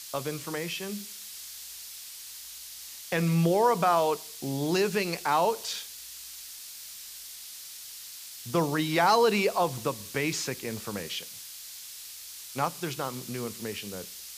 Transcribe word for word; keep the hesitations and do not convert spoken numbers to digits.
of information and more about living out the reality of the basic information. Not that there's not new information that